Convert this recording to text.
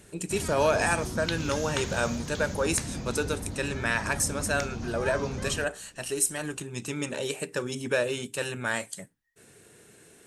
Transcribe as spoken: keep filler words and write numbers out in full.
كتير، فهو اعرف فعلا ان هو هيبقى متابع كويس وتقدر تتكلم معاه، عكس مثلا لو لعبه منتشره هتلاقيه سمع له كلمتين من اي حته ويجي بقى ايه يتكلم معاك يعني.